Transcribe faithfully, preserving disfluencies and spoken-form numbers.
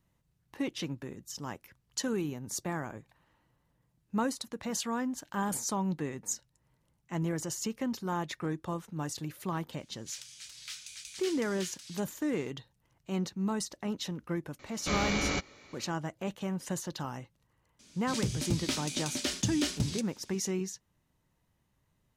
perching birds like tui and sparrow. Most of the passerines are songbirds, and there is a second large group of mostly flycatchers. Then there is the third and most ancient group of passerines, which are the Acanthisidae, now represented by just two endemic species,